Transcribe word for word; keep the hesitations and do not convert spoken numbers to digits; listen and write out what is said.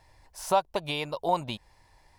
सख्त गेंद होंदी